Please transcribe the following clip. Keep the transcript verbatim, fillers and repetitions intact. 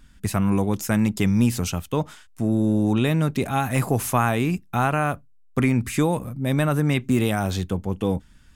πιθανολογώ ότι θα είναι και μύθος αυτό, που λένε ότι α, έχω φάει, άρα πριν πιω, εμένα δεν με επηρεάζει το ποτό.